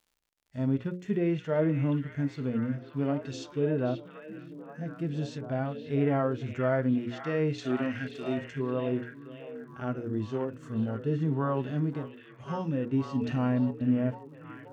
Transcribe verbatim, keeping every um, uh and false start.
and we took two days driving home to Pennsylvania. We like to split it up. That gives us about eight hours of driving each day, so we don't have to leave too early out of the resort from Walt Disney World, and we get home at a decent time in the afternoon.